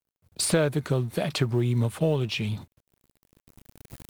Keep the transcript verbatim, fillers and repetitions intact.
Cervical vertebrae morphology.